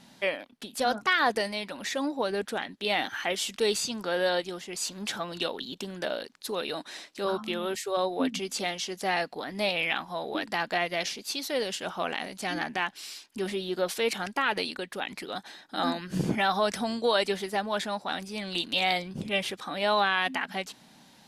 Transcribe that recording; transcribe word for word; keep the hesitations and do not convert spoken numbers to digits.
比较大的那种生活的转变，还是对性格的就是形成有一定的作用。就比如说我之前是在国内，然后我大概在十七岁的时候来的加拿大，就是一个非常大的一个转折。嗯，然后通过就是在陌生环境里面认识朋友啊，打开